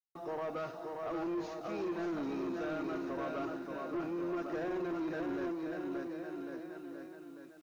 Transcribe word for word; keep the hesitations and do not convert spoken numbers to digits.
قربة أو مسكينا ذا متربة ثم كان من الذين